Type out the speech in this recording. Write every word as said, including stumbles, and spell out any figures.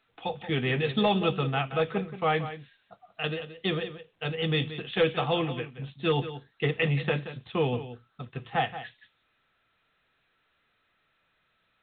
popularly, and it's longer than that, but I couldn't find an, an image that showed the whole of it and still gave any sense at all of the text.